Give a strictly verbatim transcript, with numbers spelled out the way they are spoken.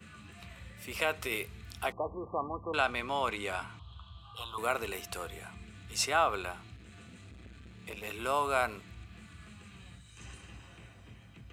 Fíjate, acá se usa mucho la memoria en lugar de la historia. Y se habla. El eslogan